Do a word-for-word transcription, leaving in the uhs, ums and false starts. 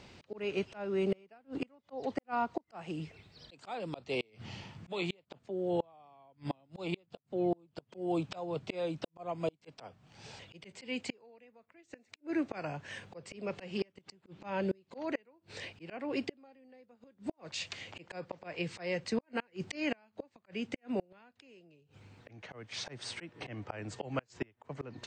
Kore e tau e nei raru i roto o te rā kotahi. E kāre ma te moe hia ta pō, moe hia ta pō, i ta pō, i taua tea, i ta marama i te tau. I te tiriti o Rewa Crescent ki Murupara, ko tīmata hia te tuku pānui kōrero, i raro i te Maru Neighbourhood Watch, he kaupapa e whai atu ana i tērā kua whakaritea mō ngā kēngi. Encourage safe street campaigns, almost the equivalent